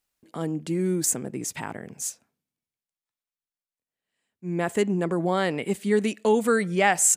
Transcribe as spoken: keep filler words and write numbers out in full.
undo some of these patterns. Method number one, if you're the over yes